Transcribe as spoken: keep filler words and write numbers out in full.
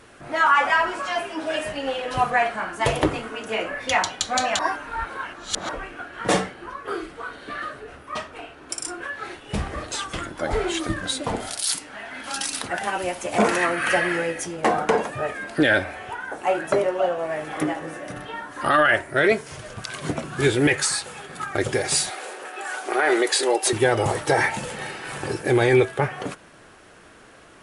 No, I, that was just in case we needed more breadcrumbs. I didn't think we did. Here, Romeo. I probably have to add more W A T on it, but yeah, I did a little already, but that was it. All right, ready? Just mix like this. All right, mix it all together like that. Am I in the?